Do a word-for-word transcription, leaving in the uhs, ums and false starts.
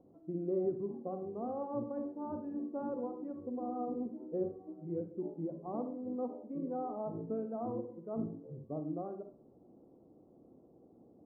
Chinesus stanna bei Fadelser und ihr Mann, es geht zu viel an, auf die Jahre laut, ganz banal.